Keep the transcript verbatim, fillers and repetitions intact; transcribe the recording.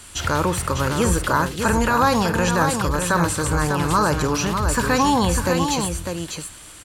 русского языка, формирование гражданского самосознания молодежи, сохранение исторического